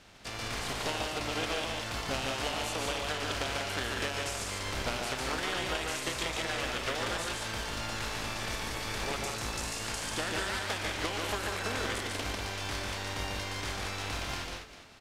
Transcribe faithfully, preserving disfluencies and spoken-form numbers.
in the middle, uh, lots of length over the back for your decks. Uh, some real nice stitching here on the doors. Start your wrapping and go for a cruise.